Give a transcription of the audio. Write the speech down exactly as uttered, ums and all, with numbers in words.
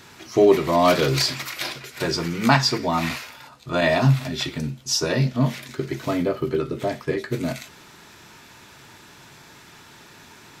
four dividers. There's a massive one there, as you can see. Oh, it could be cleaned up a bit at the back there, couldn't it?